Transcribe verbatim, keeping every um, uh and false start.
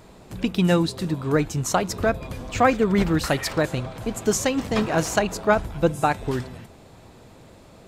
Picky nose to do great in side scrap, try the reverse side scrapping. It's the same thing as side scrap but backward.